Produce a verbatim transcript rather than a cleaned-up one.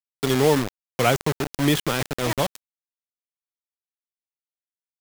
een enorm vooruitgang optimisme eigenlijk aan vast.